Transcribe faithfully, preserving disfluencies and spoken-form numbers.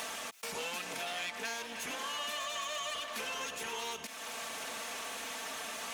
con Ngài khen Chúa cứu chuộc.